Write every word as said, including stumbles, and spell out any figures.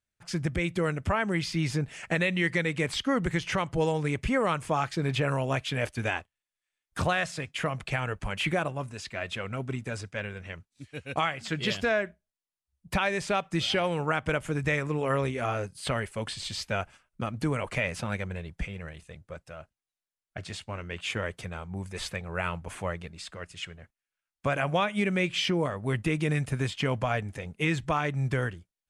a debate during the primary season, and then you're going to get screwed because Trump will only appear on Fox in the general election after that. Classic Trump counterpunch. You got to love this guy, Joe. Nobody does it better than him. All right, so just yeah. to tie this up, this show, and we'll wrap it up for the day a little early. Uh, sorry, folks. It's just uh, I'm doing okay. It's not like I'm in any pain or anything, but uh, I just want to make sure I can uh, move this thing around before I get any scar tissue in there. But I want you to make sure we're digging into this Joe Biden thing. Is Biden dirty?